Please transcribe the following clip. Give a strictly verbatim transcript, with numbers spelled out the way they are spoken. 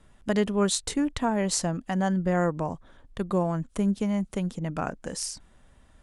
but it was too tiresome and unbearable to go on thinking and thinking about this.